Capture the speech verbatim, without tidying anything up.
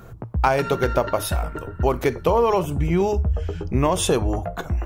a esto que está pasando, porque todos los views no se buscan.